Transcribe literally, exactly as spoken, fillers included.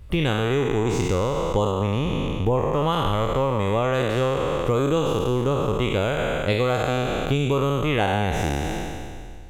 T নামেৰেও পৰিচিত পদ্মিনী বৰ্তমান ভাৰতৰ মেৱাৰ ৰাজ্যৰ ত্ৰয়োদশ চতুৰ্দশ শতিকাৰ এগৰাকী কিংবদন্তি ৰাণী আছিল।